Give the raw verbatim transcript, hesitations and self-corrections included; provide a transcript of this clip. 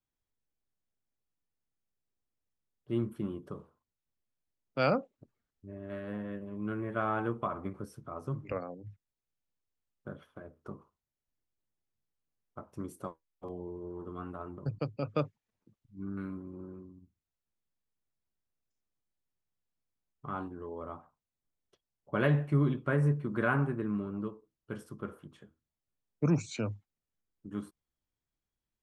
L'infinito. Eh? Eh, non era leopardo in questo caso? Bravo. Perfetto. Infatti mi stavo domandando. Mm, allora, qual è il, più- il paese più grande del mondo per superficie? Russia. Giusto?